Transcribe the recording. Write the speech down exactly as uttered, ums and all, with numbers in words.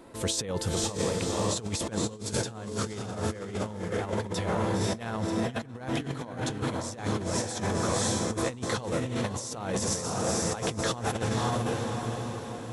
for sale to the public, so we spent loads of time creating our very own Alcantara. Now, you can wrap your car to look exactly like a supercar, with any color and size available. I can confidently